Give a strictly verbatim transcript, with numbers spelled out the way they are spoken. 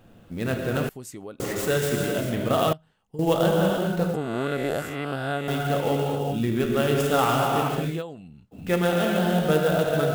من التنفس والإحساس بأن امرأة هو أنكم تقومون بأخذ مهامك أم لبضع ساعات في اليوم، كما أنها بدأت